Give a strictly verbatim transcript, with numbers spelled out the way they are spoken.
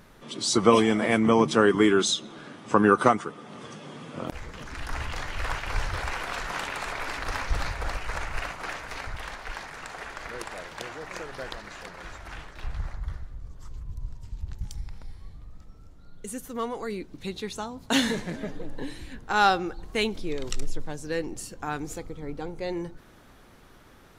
civilian and military leaders from your country. Is this the moment where you pinch yourself? um, thank you, Mister President, um, Secretary Duncan.